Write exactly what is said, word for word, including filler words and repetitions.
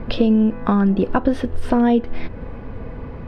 king on the opposite side.